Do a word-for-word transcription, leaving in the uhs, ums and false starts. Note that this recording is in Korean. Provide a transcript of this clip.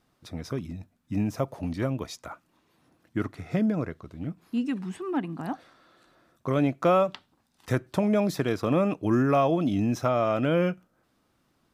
청에서 인사 공지한 것이다. 이렇게 해명을 했거든요. 이게 무슨 말인가요? 그러니까 대통령실에서는 올라온 인사안을